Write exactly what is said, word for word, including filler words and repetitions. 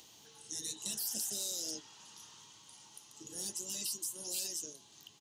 and it gets the flag. Congratulations for Elijah.